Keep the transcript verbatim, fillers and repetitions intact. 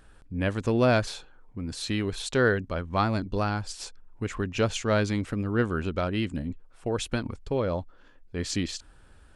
Nevertheless, when the sea was stirred by violent blasts, which were just rising from the rivers about evening, forespent with toil, they ceased.